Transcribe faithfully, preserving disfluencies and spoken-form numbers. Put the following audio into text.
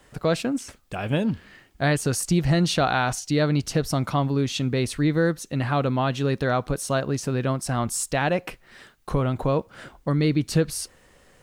The questions? Dive in. All right, so Steve Henshaw asks, do you have any tips on convolution-based reverbs and how to modulate their output slightly so they don't sound static, quote unquote, or maybe tips